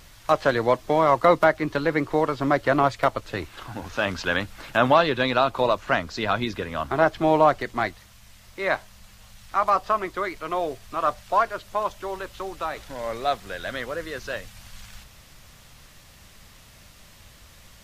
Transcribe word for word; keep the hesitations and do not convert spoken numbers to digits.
I'll tell you what, boy, I'll go back into living quarters and make you a nice cup of tea. Oh, thanks, Lemmy. And while you're doing it, I'll call up Frank, see how he's getting on. And that's more like it, mate. Here, how about something to eat and all? Not a bite has passed your lips all day. Oh, lovely, Lemmy. Whatever you say.